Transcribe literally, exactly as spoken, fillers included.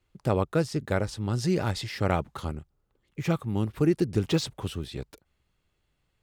توقع ز گرس منٛزٕے آسہ شراب خانہٕ، یہ چھ اکھ منفرد تہٕ دلچسپ خصوصیت۔